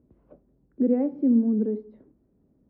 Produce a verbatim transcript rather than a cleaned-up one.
грязь и мудрость